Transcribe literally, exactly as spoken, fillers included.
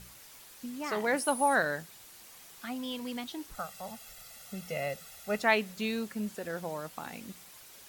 Yes. So where's the horror? I mean, we mentioned Pearl. We did, which I do consider horrifying.